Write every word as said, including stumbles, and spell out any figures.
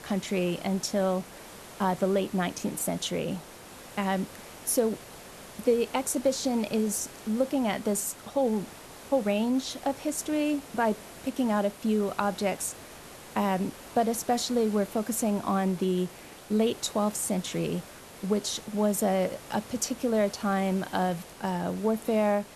country until uh, the late nineteenth century. Um, so the exhibition is looking at this whole whole range of history by picking out a few objects, um, but especially we're focusing on the late twelfth century, which was a, a particular time of uh, warfare